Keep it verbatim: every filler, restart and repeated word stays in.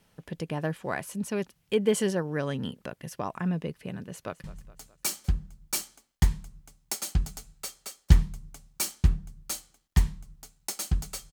put together for us. And so it's, it, this is a really neat book as well. I'm a big fan of this book.